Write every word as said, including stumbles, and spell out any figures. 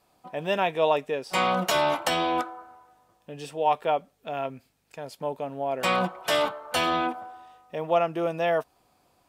And then I go like this. And just walk up, um, kind of smoke on water. And what I'm doing there